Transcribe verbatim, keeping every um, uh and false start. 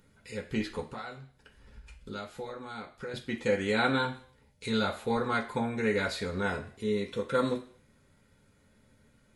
episcopal, la forma presbiteriana y la forma congregacional. Y tocamos